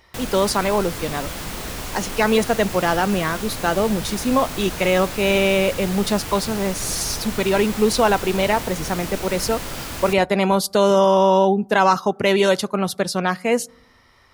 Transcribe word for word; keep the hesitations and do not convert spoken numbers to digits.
y todos han evolucionado. Así que a mí esta temporada me ha gustado muchísimo y creo que en muchas cosas es superior incluso a la primera, precisamente por eso, porque ya tenemos todo un trabajo previo hecho con los personajes